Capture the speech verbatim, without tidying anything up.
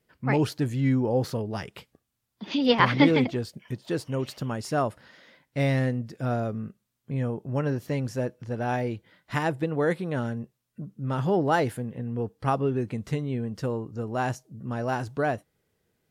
right. most of you also like. Yeah. So I'm really just, it's just notes to myself. And, um, you know, one of the things that, that I have been working on my whole life and, and will probably continue until the last, my last breath